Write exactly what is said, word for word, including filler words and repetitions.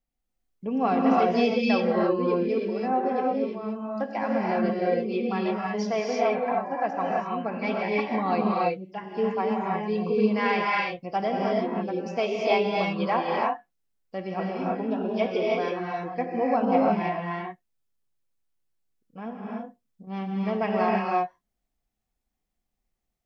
Đúng rồi, nó sẽ chia trên đầu người. Ví dụ như bữa đó, ví dụ như tất cả mình là mình người nghiệp mà làm xê xê với nhau một cách rất là sòng phẳng, và ngay cả khách mời người ta chưa phải là thành viên của bê en i, người ta đến tham dự người ta cũng xe y chang như mình vậy đó, tại vì họ nghĩ họ cũng nhận được giá trị mà, được các mối quan hệ mà đó. Ừ, nên rằng là